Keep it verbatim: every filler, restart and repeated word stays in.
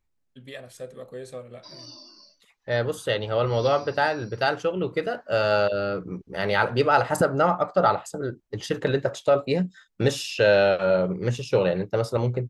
البيئة نفسها تبقى كويسة ولا لأ يعني. آه، بص يعني هو الموضوع بتاع ال- بتاع الشغل وكده، آه، يعني على- بيبقى على حسب نوع اكتر، على حسب ال- الشركه اللي انت هتشتغل فيها. مش آه، مش الشغل. يعني انت مثلا ممكن